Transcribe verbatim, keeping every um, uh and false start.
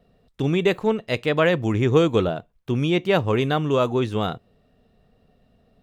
তুমি দেখোন একেবাৰে বুঢ়ী হৈ গলা তুমি এতিয়া হৰি নাম লোৱাগৈ যোৱা